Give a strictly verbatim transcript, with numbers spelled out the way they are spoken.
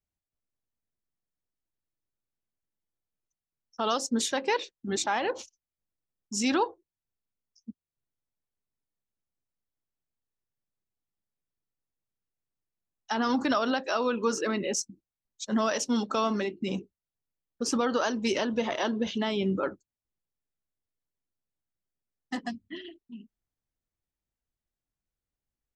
خلاص مش فاكر، مش عارف. زيرو. انا ممكن اقول لك اول جزء من اسمه عشان هو اسمه مكون من اتنين. بص برضو قلبي قلبي قلبي حنين برضو.